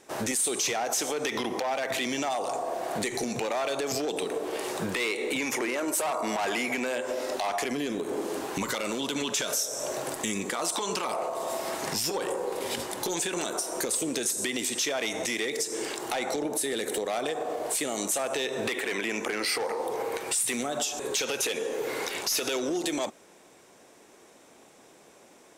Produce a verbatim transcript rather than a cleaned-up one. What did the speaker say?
Disociați-vă de gruparea criminală, de cumpărarea de voturi, de influența malignă a Kremlinului, măcar în ultimul ceas. În caz contrar, voi confirmați că sunteți beneficiarii direcți ai corupției electorale finanțate de Kremlin prin șor. Stimați cetățeni, se dă ultima